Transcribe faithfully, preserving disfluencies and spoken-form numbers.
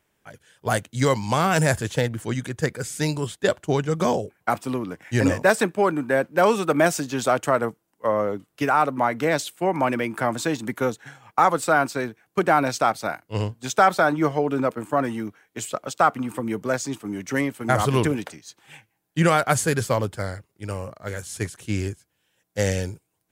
Like your mind has to change before you can take a single step toward your goal. Absolutely. You and know? That's important. That those are the messages I try to uh, get out of my guests for Money Making Conversation, because I would sign say, put down that stop sign. Mm-hmm. The stop sign you're holding up in front of you is stopping you from your blessings, from your dreams, from your Absolutely. Opportunities. You know, I, I say this all the time. You know, I got six kids, and